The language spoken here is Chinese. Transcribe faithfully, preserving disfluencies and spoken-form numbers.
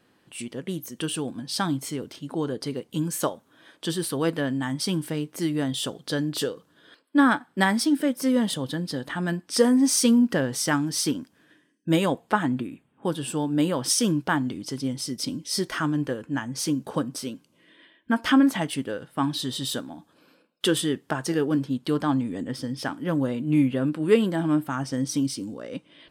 举的例子就是我们上一次有提过的这个 incel， 就是所谓的男性非自愿守贞者。那男性非自愿守贞者，他们真心的相信没有伴侣，或者说没有性伴侣这件事情是他们的男性困境。那他们采取的方式是什么？就是把这个问题丢到女人的身上，认为女人不愿意跟他们发生性行为，